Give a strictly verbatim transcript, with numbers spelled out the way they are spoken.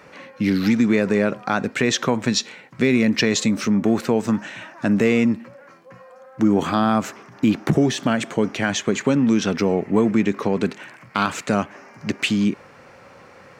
You really were there at the press conference. Very interesting from both of them. And then we will have a post-match podcast, which, win, lose or draw, will be recorded after the P